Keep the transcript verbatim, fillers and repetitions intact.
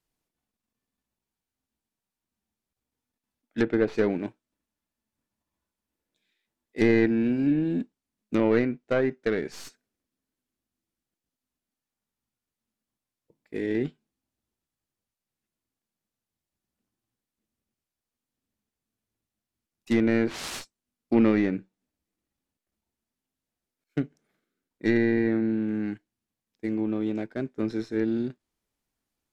Le pegaste a uno. El noventa y tres. Ok. Tienes uno bien. Em, tengo uno bien acá, entonces el